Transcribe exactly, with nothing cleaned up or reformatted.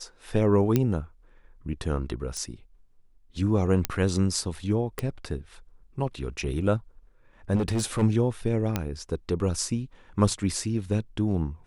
fair Rowena," returned de Bracy. "You are in presence of your captive, not your jailer, and it is from your fair eyes that de Bracy must receive that doom